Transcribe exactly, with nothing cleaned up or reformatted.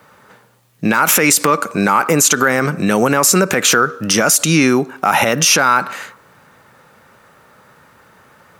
Not Facebook, not Instagram, no one else in the picture, just you, a headshot.